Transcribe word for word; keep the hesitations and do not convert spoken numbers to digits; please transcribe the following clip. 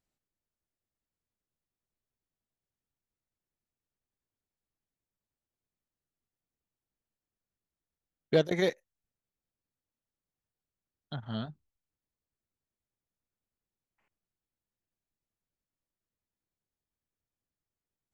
Fíjate que, ajá,